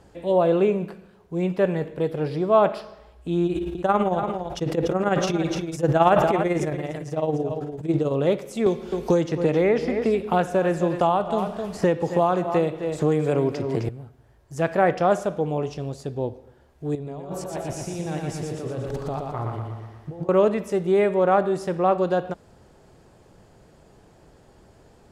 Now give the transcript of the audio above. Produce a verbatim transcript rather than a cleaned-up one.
ovaj link u internet pretraživač i tamo ćete pronaći zadatke vezane za ovu video lekciju koje ćete rešiti, a sa rezultatom se pohvalite svojim veroučiteljima. Za kraj časa pomolit ćemo se Bogu. U ime Oca i Sina i Svetoga Duha. Amen. Bogorodice, Djevo, raduj se blagodatna.